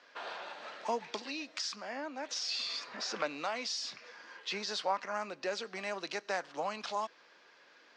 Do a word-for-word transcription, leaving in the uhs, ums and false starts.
Obliques, man. That's must have been nice. Jesus walking around the desert being able to get that loincloth.